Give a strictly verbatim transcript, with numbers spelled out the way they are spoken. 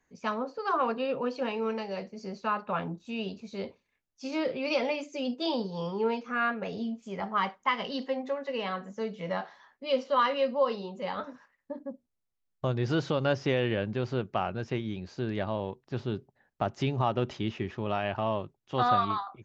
小红书的话，我就我喜欢用那个，就是刷短剧，就是其实有点类似于电影，因为它每一集的话大概一分钟这个样子，所以觉得越刷越过瘾，这样。哦，你是说那些人就是把那些影视，然后就是把精华都提取出来，然后做成一哦，一